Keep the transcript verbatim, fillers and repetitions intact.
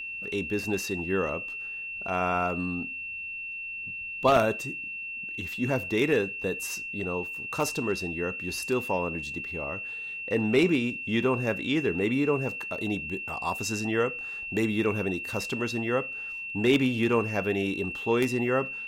a business in Europe. Um, but if you have data that's, you know, customers in Europe, you still fall under G D P R. And maybe you don't have either. Maybe you don't have any offices in Europe. Maybe you don't have any customers in Europe. Maybe you don't have any employees in Europe,